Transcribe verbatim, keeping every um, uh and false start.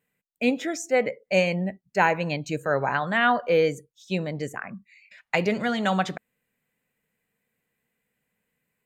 interested in diving into for a while now is human design. I didn't really know much about